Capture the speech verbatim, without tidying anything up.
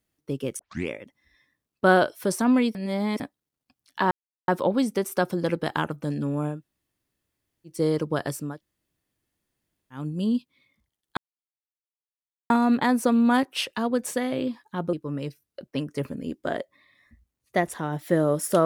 they get scared. But for some reason, I, I've always did stuff a little bit out of the norm. I did what as much around me. Um, as a much, I would say. I believe people may think differently, but that's how I feel. So